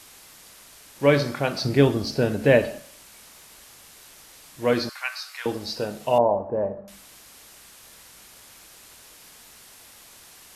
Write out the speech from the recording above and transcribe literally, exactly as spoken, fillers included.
Rosencrantz and Guildenstern are dead. Rosencrantz and Guildenstern are dead.